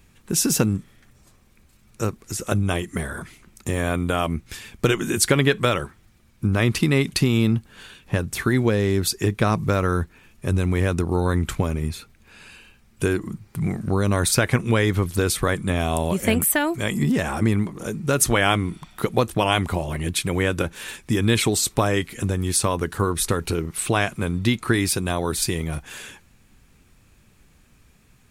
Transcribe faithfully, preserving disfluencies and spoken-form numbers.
This is a, a, a nightmare. And um, but it, it's going to get better. nineteen eighteen had three waves. It got better. And then we had the Roaring Twenties. The, we're in our second wave of this right now. You think and, so? Yeah. I mean, that's the way I'm, what's what I'm calling it. You know, we had the, the initial spike, and then you saw the curve start to flatten and decrease. And now we're seeing a